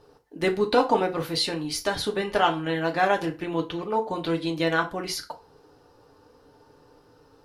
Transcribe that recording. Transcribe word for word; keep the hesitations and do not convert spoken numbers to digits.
Debuttò come professionista subentrando nella gara del primo turno contro gli Indianapolis Colts.